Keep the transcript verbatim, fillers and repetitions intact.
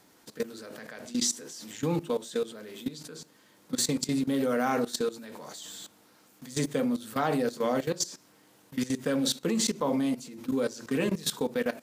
pelos atacadistas junto aos seus varejistas, no sentido de melhorar os seus negócios. Visitamos várias lojas, visitamos principalmente duas grandes cooperativas